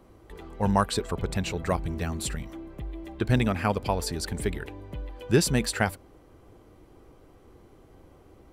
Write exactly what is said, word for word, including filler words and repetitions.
or marks it for potential dropping downstream, depending on how the policy is configured. This makes traffic